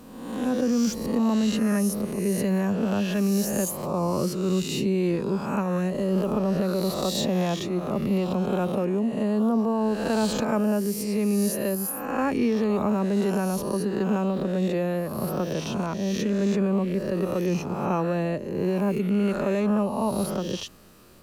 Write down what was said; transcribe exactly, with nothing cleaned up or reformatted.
Ja to już w tym momencie nie ma nic do powiedzenia, że ministerstwo zwróci uchwałę do ponownego rozpatrzenia, czyli opinię tą kuratorium, no bo teraz czekamy na decyzję ministerstwa i jeżeli ona będzie dla nas pozytywna, no to będzie ostateczna, czyli będziemy mogli wtedy podjąć uchwałę Rady Gminy kolejną o ostatecznym